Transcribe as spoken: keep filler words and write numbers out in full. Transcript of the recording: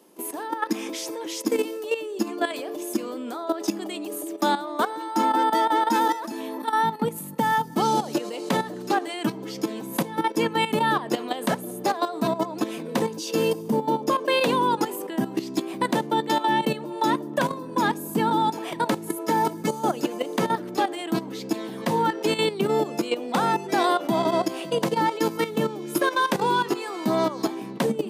Что ж ты, милая, всю ночку да не спала? А мы с тобою, да как подружки, сядем рядом за столом, да чайку попьем из кружки, да поговорим о том, о сём. Мы с тобою, да как подружки, обе любим одного. Я люблю самого милого, ты